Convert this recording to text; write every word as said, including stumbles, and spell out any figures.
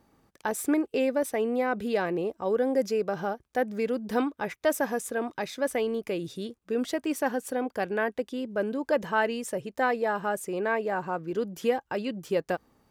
अस्मिन् एव सैन्याभियाने औरङ्गजेबः तद्विरुद्धं अष्टसहस्रं अश्वसैनिकैः, विंशतिसहस्रं कर्णाटकी बन्दूकधारी सहितायाः सेनायाः विरुद्ध्य अयुद्ध्यत।